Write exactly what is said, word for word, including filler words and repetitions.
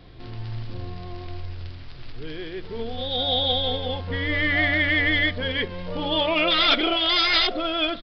Et tu quittes pour la grâce